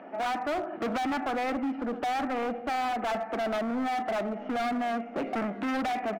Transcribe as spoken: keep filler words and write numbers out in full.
Y van a poder disfrutar de esta gastronomía, tradiciones, cultura que